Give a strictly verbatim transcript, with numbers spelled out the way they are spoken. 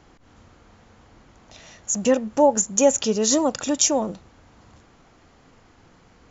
sberbox детский режим отключен